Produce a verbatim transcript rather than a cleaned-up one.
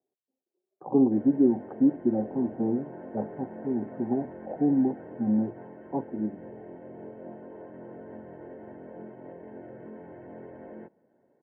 Premier vidéoclip de la chanteuse, la chanson est souvent promentionnée en télévision.